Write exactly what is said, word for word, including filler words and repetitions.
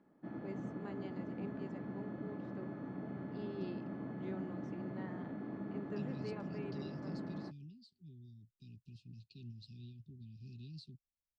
pues mañana es- empieza el concurso y yo no sé nada. ¿Pero Entonces le es iba a para pedir el todas las favor. personas o para personas que no sabían jugar ajedrez?